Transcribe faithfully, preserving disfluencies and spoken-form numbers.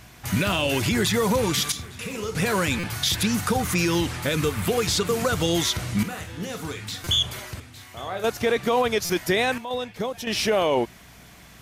Now, here's your hosts, Caleb Herring, Steve Cofield, and the voice of the Rebels, Matt Neverett. All right, let's get it going. It's the Dan Mullen Coaches Show.